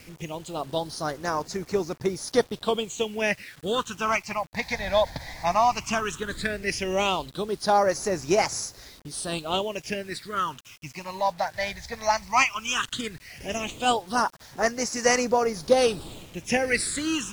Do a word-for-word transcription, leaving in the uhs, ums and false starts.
Jumping onto that bomb site now, two kills apiece. Skippy coming somewhere, Auto Director not picking it up, and are the Terrors going to turn this around? Gumitares says yes. He's saying, I want to turn this round. He's going to lob that nade, it's going to land right on Yakin, and I felt that. And this is anybody's game. The Terrorists seize